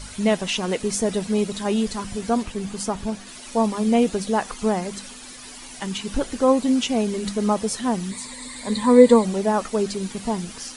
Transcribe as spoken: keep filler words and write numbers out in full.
Never shall it be said of me that I eat apple dumpling for supper, while my neighbours lack bread." And she put the golden chain into the mother's hands, and hurried on without waiting for thanks.